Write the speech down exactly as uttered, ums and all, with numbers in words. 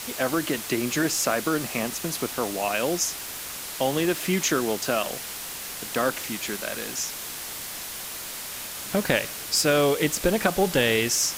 you ever get dangerous cyber enhancements with her wiles? Only the future will tell. The dark future, that is. Okay, so it's been a couple days.